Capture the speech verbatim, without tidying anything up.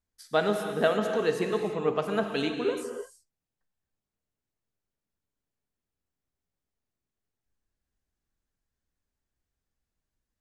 van, os- se van oscureciendo conforme pasan las películas.